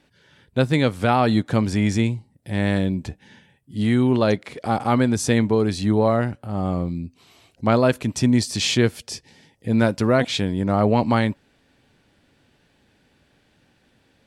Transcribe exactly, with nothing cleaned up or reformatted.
nothing of value comes easy. And you, like, I, I'm in the same boat as you are. Um, my life continues to shift in that direction. You know, I want my